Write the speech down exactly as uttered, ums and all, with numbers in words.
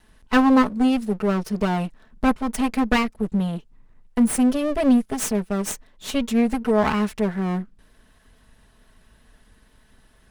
I will not leave the girl today, but will take her back with me." And sinking beneath the surface, she drew the girl after her.